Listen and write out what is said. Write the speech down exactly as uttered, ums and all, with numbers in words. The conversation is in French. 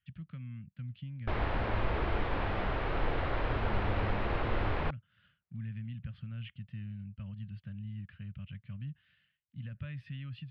petit peu comme Tom King, où il avait mis le personnage qui était une parodie de Stan Lee créé par Jack Kirby. Il n'a pas essayé aussi de